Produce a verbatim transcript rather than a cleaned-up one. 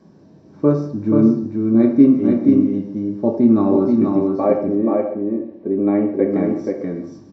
First June nineteen eighty, fourteen hours, fifty-five minutes, thirty-nine seconds.